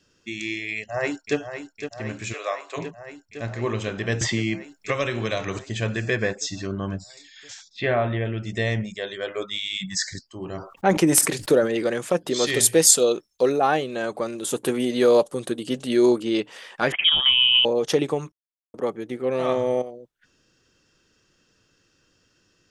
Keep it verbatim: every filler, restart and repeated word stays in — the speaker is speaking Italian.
di Night, che mi è piaciuto tanto. Anche quello c'ha dei pezzi, prova a recuperarlo perché c'ha dei bei pezzi secondo me, sia a livello di temi che a livello di, di scrittura. Anche di scrittura mi dicono, infatti molto Sì, spesso online, quando sotto video appunto di Kid Yuki, al- o ce li comprano proprio, ah, dicono